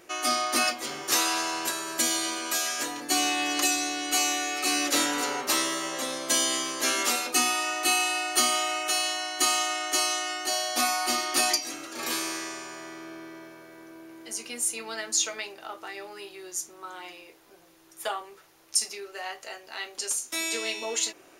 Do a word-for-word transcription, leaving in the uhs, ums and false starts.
As you can see, when I'm strumming up, I only use my thumb to do that, and I'm just doing motion